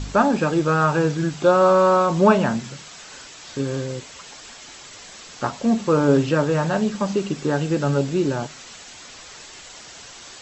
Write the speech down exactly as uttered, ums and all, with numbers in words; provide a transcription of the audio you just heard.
pas, j'arrive à un résultat moyen. Par contre, euh, j'avais un ami français qui était arrivé dans notre ville à